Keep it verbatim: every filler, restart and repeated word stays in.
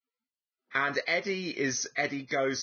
And Eddie is, Eddie goes